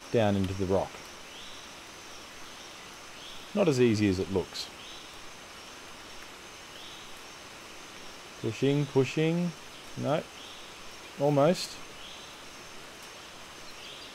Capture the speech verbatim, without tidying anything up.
down into the rock. Not as easy as it looks. Pushing, pushing. No, almost.